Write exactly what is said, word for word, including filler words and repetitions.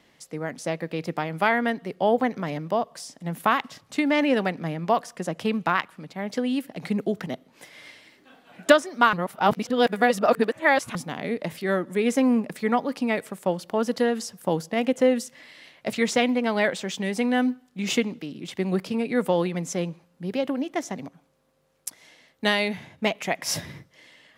They weren't segregated by environment. They all went in my inbox. And in fact, too many of them went in my inbox because I came back from maternity leave and couldn't open it. Doesn't matter if I'll be still live with terrorists now. If you're raising, if you're not looking out for false positives, false negatives, if you're sending alerts or snoozing them, you shouldn't be. You should be looking at your volume and saying, maybe I don't need this anymore. Now, metrics.